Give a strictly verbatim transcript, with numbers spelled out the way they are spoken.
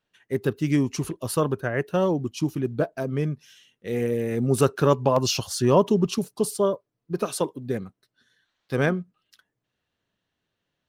انت بتيجي وتشوف الاثار بتاعتها، وبتشوف اللي اتبقى من آه، مذكرات بعض الشخصيات، وبتشوف قصه بتحصل قدامك. تمام.